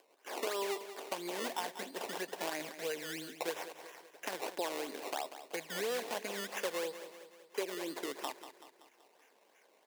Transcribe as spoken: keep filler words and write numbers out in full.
So, for me, I think this is a time where you just kind of spoil yourself. If you're having trouble getting into a coffee,